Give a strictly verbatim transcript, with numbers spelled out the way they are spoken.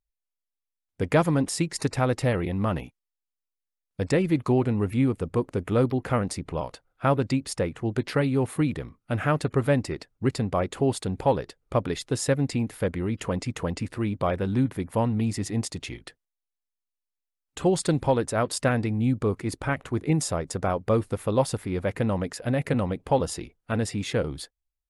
The government seeks totalitarian money. A David Gordon review of the book The Global Currency Plot, How the Deep State Will Betray Your Freedom, and How to Prevent It, written by Torsten Pollitt, published the seventeenth of February twenty twenty-three by the Ludwig von Mises Institute. Torsten Pollitt's outstanding new book is packed with insights about both the philosophy of economics and economic policy, and as he shows,